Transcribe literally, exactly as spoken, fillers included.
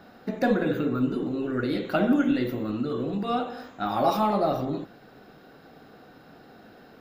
திட்டமிடல்கள் வந்து உங்களுடைய கல்லூரி லைஃப்பை வந்து ரொம்ப அழகானதாகவும்